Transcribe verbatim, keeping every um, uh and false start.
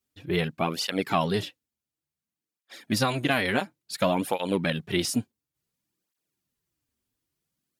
ved hjelp av kjemikalier. Hvis han greier det, skal han få Nobelprisen.